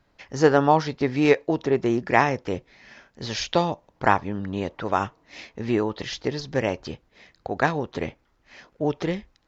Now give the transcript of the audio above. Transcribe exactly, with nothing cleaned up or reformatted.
за да можете вие утре да играете. Защо правим ние това? Вие утре ще разберете. Кога утре? Утре